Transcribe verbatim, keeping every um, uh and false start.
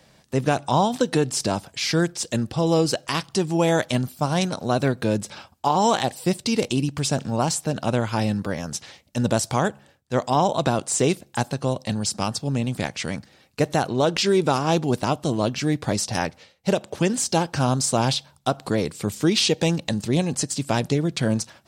They've got all the good stuff, shirts and polos, activewear, and fine leather goods, all at fifty to eighty percent less than other high-end brands. And the best part? They're all about safe, ethical, and responsible manufacturing. Get that luxury vibe without the luxury price tag. Hit up quince.com slash upgrade for free shipping and three sixty-five day returns